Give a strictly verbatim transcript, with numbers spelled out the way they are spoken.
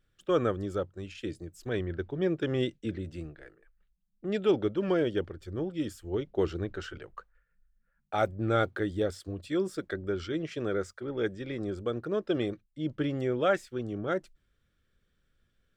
что она внезапно исчезнет с моими документами или деньгами. Недолго думая, я протянул ей свой кожаный кошелек. Однако я смутился, когда женщина раскрыла отделение с банкнотами и принялась вынимать